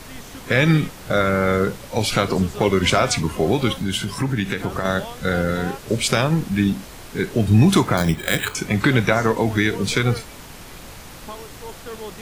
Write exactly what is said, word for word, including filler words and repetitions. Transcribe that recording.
En uh, als het gaat om polarisatie bijvoorbeeld, dus, dus groepen die tegen elkaar uh, opstaan, die uh, ontmoeten elkaar niet echt en kunnen daardoor ook weer ontzettend